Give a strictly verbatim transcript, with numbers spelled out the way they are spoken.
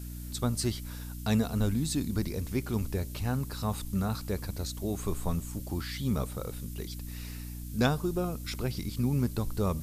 zwanzig eine Analyse über die Entwicklung der Kernkraft nach der Katastrophe von Fukushima veröffentlicht. Darüber spreche ich nun mit Doktor